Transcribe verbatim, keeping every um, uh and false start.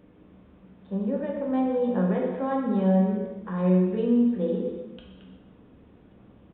Can you recommend me a restaurant near Irving Place?